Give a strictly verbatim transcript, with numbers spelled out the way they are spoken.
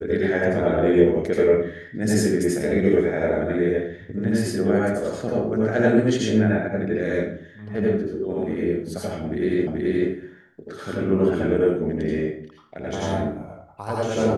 بتبتدي حياتها العملية مبكرا، الناس اللي بيستعجلوا في الحياة العملية، الناس اللي وقعت في أخطاء وما اتعلمتش منها لحد الآن، تحب تقول لهم إيه؟ تنصحهم بإيه؟ بإيه؟ وتخلوا له خلي بالكم من إيه؟ علشان عشان